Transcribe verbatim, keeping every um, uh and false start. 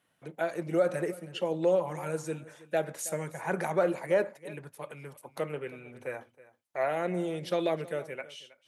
هنبقى دلوقتي هنقفل ان شاء الله، هروح انزل لعبه السمكه، هرجع بقى للحاجات اللي بتف... اللي بتفكرني بالبتاع. يعني ان شاء الله اعمل كده، ما تقلقش.